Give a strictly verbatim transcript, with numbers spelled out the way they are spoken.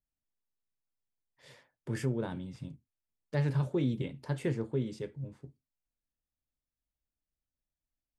不是武打明星，但是他会一点，他确实会一些功夫。